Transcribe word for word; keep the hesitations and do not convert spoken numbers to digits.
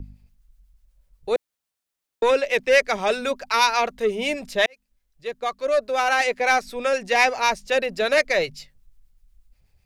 ओहि बोल एतेक हल्लुक आ अर्थहीन छैक जे ककरो द्वारा एकरा सुनल जायब आश्चर्यजनक अछि।